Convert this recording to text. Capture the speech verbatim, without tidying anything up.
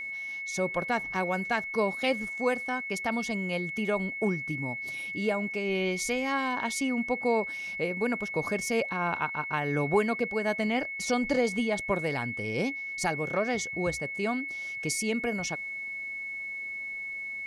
Soportad, aguantad, coged fuerza, que estamos en el tirón último. Y aunque sea así un poco, eh, bueno, pues cogerse a, a, a lo bueno que pueda tener, son tres días por delante, ¿eh? Salvo errores u excepción, que siempre nos